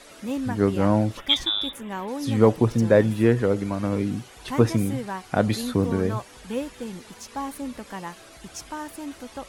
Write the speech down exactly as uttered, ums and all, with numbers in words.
Jogão. Se tiver oportunidade um dia, jogue, mano. E, tipo assim, absurdo, velho.